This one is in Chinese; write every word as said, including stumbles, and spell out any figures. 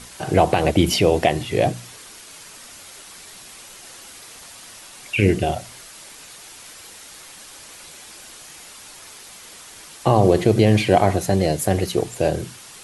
绕半个地球，感觉。是的。哦，我这边是二十三点三十九分。